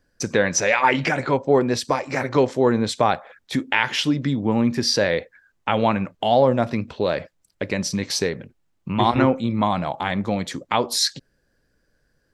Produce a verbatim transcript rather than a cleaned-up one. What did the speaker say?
sit there and say, ah, you got to go forward in this spot. You got to go forward in this spot. To actually be willing to say, I want an all or nothing play against Nick Saban. Mano mm-hmm. y mano. I'm going to out